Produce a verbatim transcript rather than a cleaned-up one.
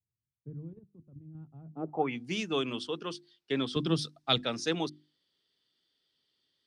Pero eso también ha, ha, ha cohibido en nosotros que nosotros alcancemos